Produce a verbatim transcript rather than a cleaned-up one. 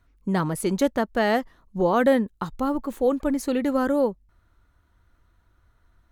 நாம செஞ்ச தப்ப வார்டன் அப்பாவுக்கு ஃபோன் பண்ணி சொல்லிடுவாரோ?